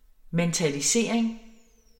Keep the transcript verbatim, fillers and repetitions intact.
Mentalisering.